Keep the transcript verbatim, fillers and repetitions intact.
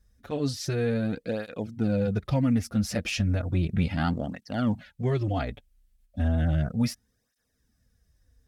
because uh, uh, of the, the common misconception that we, we have on it. Oh, worldwide, uh, we